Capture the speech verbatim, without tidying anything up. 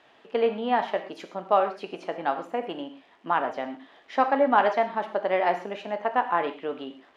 বিকেলে নিয়ে আসার কিছুক্ষণ পর চিকিৎসাধীন অবস্থায় তিনি মারা যান। সকালে মারা যান হাসপাতালের আইসোলেশনে থাকা আরেক রোগী।